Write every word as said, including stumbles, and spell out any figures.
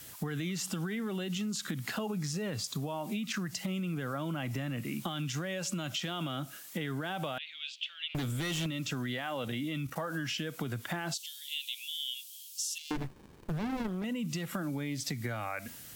where these three religions could coexist while each retaining their own identity. Andreas Nachama, a rabbi who is turning the vision into reality in partnership with a pastor and imam, said, "There are many different ways to God.